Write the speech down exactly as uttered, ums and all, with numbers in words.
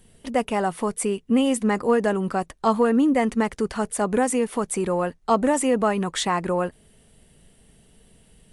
Érdekel a foci, nézd meg oldalunkat, ahol mindent megtudhatsz a brazil fociról, a brazil bajnokságról.